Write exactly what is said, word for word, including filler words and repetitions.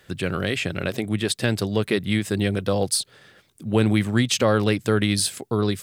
the generation. And I think we just tend to look at youth and young adults when we've reached our late thirties, early